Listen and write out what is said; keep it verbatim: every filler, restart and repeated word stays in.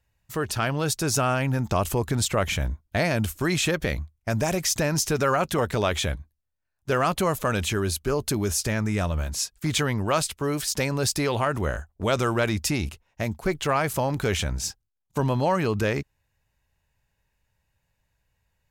For timeless design and thoughtful construction, and free shipping, and that extends to their outdoor collection. Their outdoor furniture is built to withstand the elements, featuring rust-proof stainless steel hardware, weather-ready teak, and quick-dry foam cushions. For Memorial Day,